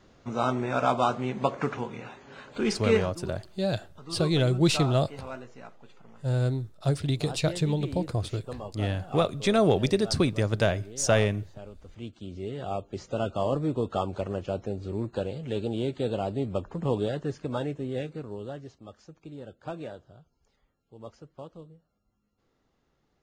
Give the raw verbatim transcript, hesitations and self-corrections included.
रमजान में और अब आदमी बकटुट हो गया है तो इसके where we are today. Yeah. So you know, wish him luck. Um, hopefully you get to chat to him on the podcast, Luke. Yeah. Well, do you know what? We did a tweet the other day saying आप इस तरह का और भी कोई काम करना चाहते हैं जरूर करें, लेकिन ये कि अगर आदमी बकटुट हो गया तो इसके मानी तो ये है कि रोजा जिस मकसद के लिए रखा गया था वो मकसद फौत हो गया.